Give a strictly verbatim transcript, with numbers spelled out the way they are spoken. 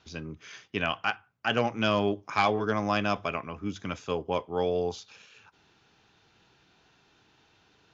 And, you know, I, I don't know how we're going to line up. I don't know who's going to fill what roles.